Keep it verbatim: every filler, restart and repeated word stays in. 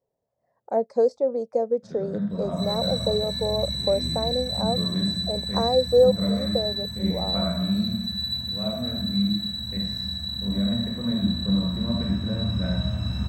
Our Costa Rica retreat is now available for signing up, and I will be there with you all. Para mí, Warner Bros. Es obviamente con, el, con la última película de Flash,